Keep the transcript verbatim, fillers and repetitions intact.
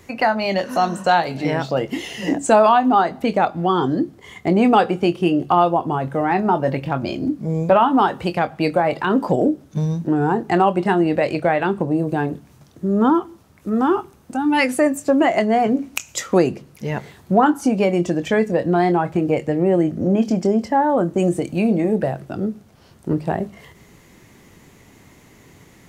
come in at some stage usually. Yeah. So I might pick up one and you might be thinking, oh, I want my grandmother to come in, mm. but I might pick up your great uncle, mm. right? And I'll be telling you about your great uncle, but you're going, no, no, that makes sense to me. And then twig. Yeah. Once you get into the truth of it, and then I can get the really nitty detail and things that you knew about them, okay?